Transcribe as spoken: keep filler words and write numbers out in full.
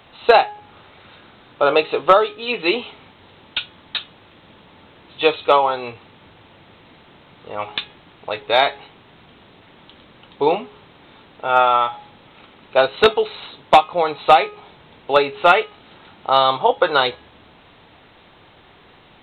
set. But it makes it very easy to just go and, you know, like that. Boom. Uh, got a simple buckhorn sight, blade sight. Um, hoping I